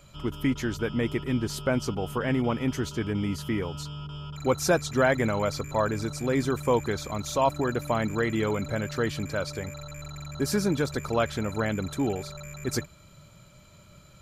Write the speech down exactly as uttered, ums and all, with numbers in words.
with features that make it indispensable for anyone interested in these fields. What sets DragonOS apart is its laser focus on software-defined radio and penetration testing. This isn't just a collection of random tools, it's a